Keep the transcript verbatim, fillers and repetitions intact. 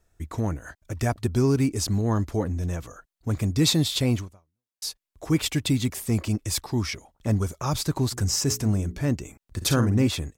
corner, adaptability is more important than ever. When conditions change without notice, quick strategic thinking is crucial. And with obstacles consistently impending, determination